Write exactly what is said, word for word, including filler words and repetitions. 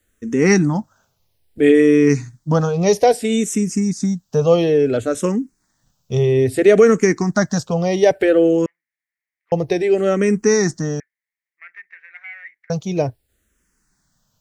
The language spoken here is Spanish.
de él, ¿no? Eh, bueno, en esta sí, sí, sí, sí, te doy eh, la razón. Eh, sería bueno que contactes con ella, pero como te digo nuevamente, este, tranquila.